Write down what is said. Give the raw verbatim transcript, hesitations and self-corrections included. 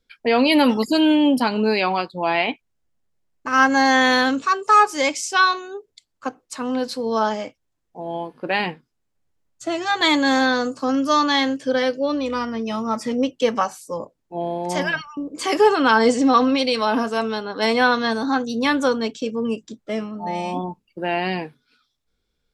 영희는 무슨 장르 영화 좋아해? 나는 판타지 액션 같 장르 좋아해. 어, 그래. 최근에는 던전 앤 드래곤이라는 영화 재밌게 봤어. 최근, 어, 최근은 아니지만 엄밀히 말하자면, 왜냐하면 한 이 년 전에 개봉했기 때문에. 어, 그래.